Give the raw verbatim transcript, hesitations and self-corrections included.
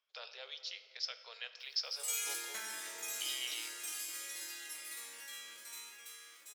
tal de Avicii que sacó Netflix hace muy poco y